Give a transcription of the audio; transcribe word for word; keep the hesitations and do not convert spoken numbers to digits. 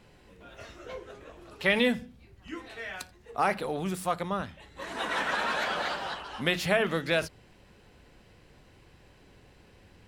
Can you? You can. I can. Oh, who the fuck am I? Mitch Hedberg, that's